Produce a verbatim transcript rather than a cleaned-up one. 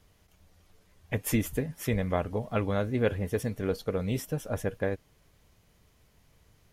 Existe, sin embargo, algunas divergencias entre los cronistas acerca de su vida.